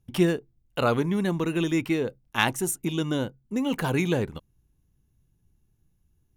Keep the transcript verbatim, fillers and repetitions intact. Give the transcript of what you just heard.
ക്ക് revenue നമ്പറുകളിലേക്ക് access ഇല്ലെന്ന് നിങ്ങൾക്കറിയില്ലായിരുന്നോ?